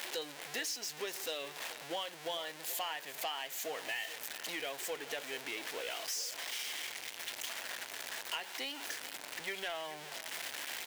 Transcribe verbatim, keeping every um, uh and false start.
the this is with the one one five and five format, you know, for the W N B A playoffs. I think, you know,